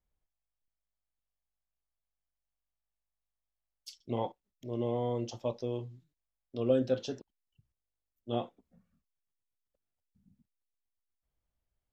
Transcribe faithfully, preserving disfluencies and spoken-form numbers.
No, non ho, non ci ho fatto, non l'ho intercettato. No.